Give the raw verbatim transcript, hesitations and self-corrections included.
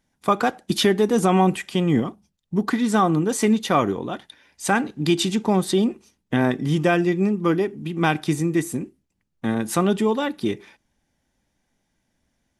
Fakat içeride de zaman tükeniyor. Bu kriz anında seni çağırıyorlar. Sen geçici konseyin e, liderlerinin böyle bir merkezindesin. E, sana diyorlar ki